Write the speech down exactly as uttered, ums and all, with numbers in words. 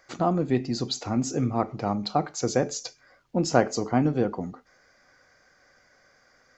Aufnahme wird die Substanz im Magen-Darm-Trakt zersetzt und zeigt so keine Wirkung.